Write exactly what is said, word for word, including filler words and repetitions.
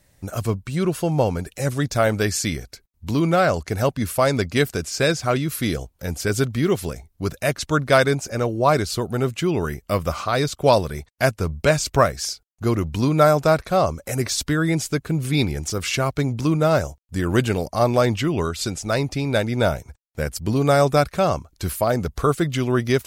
of a beautiful moment every time they see it. Blue Nile can help you find the gift that says how you feel and says it beautifully, with expert guidance and a wide assortment of jewelry of the highest quality at the best price. Go to Blue Nile dot com and experience the convenience of shopping Blue Nile, the original online jeweler since nineteen ninety-nine. That's Blue Nile dot com to find the perfect jewelry gift